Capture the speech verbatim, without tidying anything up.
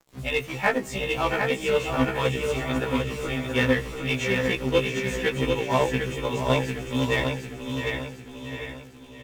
And if you haven't seen any other videos on the budget series that we've been putting together, make sure you take a look at the description below. Those links will be there.